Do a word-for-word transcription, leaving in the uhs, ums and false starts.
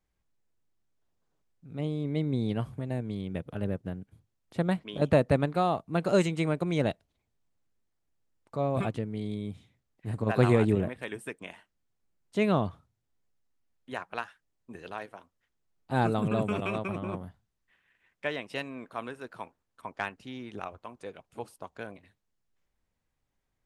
ไม่ไม่มีเนาะไม่น่ามีแบบอะไรแบบนั้นใช่ไหมมี เออแต่แต่มันก็มันก็เออจริงๆมันก็มีแหละก็อาจจะมี ก็แต่ก็เราอาจจะยังเยอะอยู่แหละไม่เคยรู้สึกไงจริงเหรออยากปะล่ะเดี๋ยวจะเล่าให้ฟัง อ่าลองเล่ามาลองเล่ามาลองเล่ามา ก็อย่างเช่นความรู้สึกของของการที่เราต้องเจอกับพวกสตอกเกอร์ไง